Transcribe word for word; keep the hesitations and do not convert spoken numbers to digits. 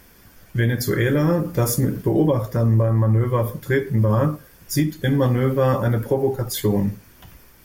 Venezuela, das mit Beobachtern beim Manöver vertreten war, sieht im Manöver eine Provokation.